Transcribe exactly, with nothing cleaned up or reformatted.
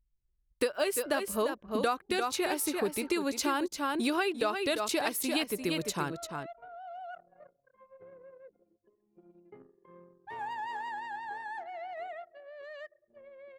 تہٕ أسۍ دَپہو ڈاکٹر چھِ اَسہِ ہُتہِ تہِ وٕچھان یِہوے ڈاکٹر چھِ اَسہِ ییٚتہِ تہِ وٕچھان۔